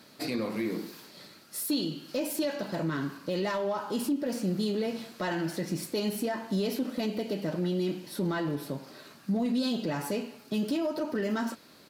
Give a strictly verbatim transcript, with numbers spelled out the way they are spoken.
En los ríos. Sí, es cierto, Germán. El agua es imprescindible para nuestra existencia y es urgente que termine su mal uso. Muy bien, clase. ¿En qué otros problemas